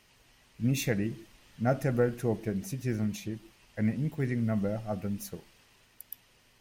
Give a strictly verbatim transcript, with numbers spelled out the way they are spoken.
Initially not able to obtain citizenship, an increasing number have done so.